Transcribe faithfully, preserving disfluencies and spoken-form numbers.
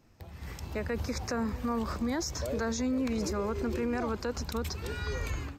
Я каких-то новых мест даже и не видела. Вот, например, вот этот вот